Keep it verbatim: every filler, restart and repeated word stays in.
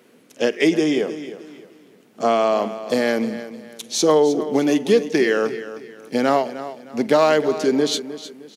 at eight A M Um, and so when they get there, and I'll, the guy with the initial